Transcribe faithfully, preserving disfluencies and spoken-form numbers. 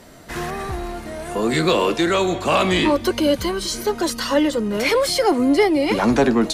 여기가 어디라고 감히? 어떻게 태무 씨 신상까지 다 알려줬네? 태무 씨가 문제니? 양다리 걸쳐